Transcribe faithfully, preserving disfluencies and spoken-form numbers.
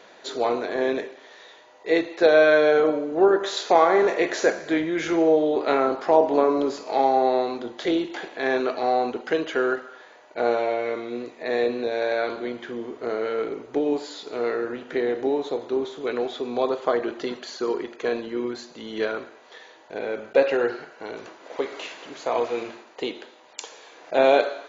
this one, and it uh, works fine except the usual uh, problems on the tape and on the printer, um, and uh, I'm going to uh, both uh, repair both of those two and also modify the tape so it can use the uh, uh, better uh, Quick two thousand tape. Uh,